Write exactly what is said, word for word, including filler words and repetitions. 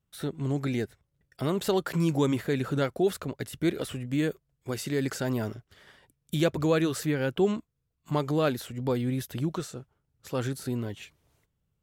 много лет. Она написала книгу о Михаиле Ходорковском, а теперь о судьбе Василия Алексаняна. И я поговорил с Верой о том, могла ли судьба юриста ЮКОСа сложиться иначе.